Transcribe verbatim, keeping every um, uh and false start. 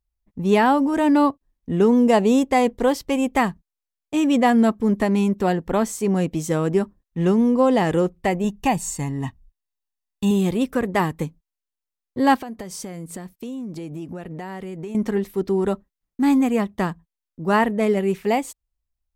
vi augurano lunga vita e prosperità e vi danno appuntamento al prossimo episodio lungo la rotta di Kessel. E ricordate, la fantascienza finge di guardare dentro il futuro, ma in realtà guarda il riflesso